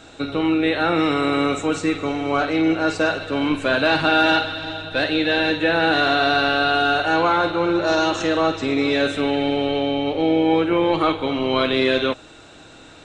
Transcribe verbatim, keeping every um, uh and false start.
أنتم لأنفسكم وإن أسأتم فلها فإذا جاء وعد الآخرة ليسوءوا وجوهكم وليدخلوا